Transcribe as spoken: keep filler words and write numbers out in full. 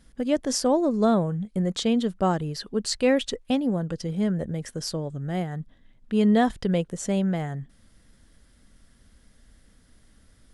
But yet the soul alone, in the change of bodies, would scarce to anyone but to him that makes the soul the man, be enough to make the same man.